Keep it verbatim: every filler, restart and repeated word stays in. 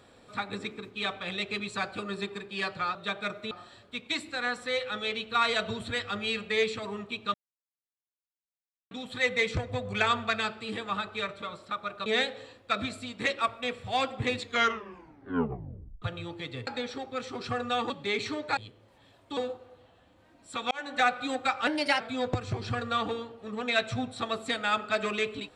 का जिक्र किया, पहले के भी साथियों ने जिक्र किया था, जा करती कि किस तरह से अमेरिका या दूसरे अमीर देश और उनकी दूसरे देशों को गुलाम बनाती है, वहां की अर्थव्यवस्था पर कभी है, कभी सीधे अपने फौज भेजकर कंपनियों के जैसे देशों पर शोषण ना हो, देशों का तो सवर्ण जातियों का अन्य जातियों पर शोषण ना हो। उन्होंने अछूत समस्या नाम का जो लेख लिखा,